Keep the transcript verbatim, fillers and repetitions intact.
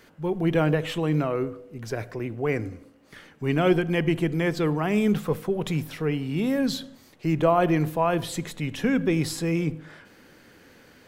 but we don't actually know exactly when. We know that Nebuchadnezzar reigned for forty-three years. He died in five sixty-two B C,